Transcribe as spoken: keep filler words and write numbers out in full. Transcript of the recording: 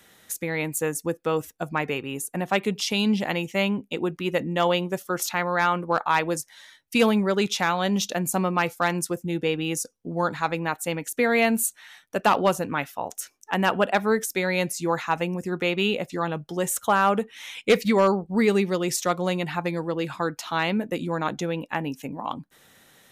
experiences with both of my babies. And if I could change anything, it would be that knowing the first time around where I was feeling really challenged and some of my friends with new babies weren't having that same experience, that that wasn't my fault. And that whatever experience you're having with your baby, if you're on a bliss cloud, if you are really, really struggling and having a really hard time, that you're not doing anything wrong.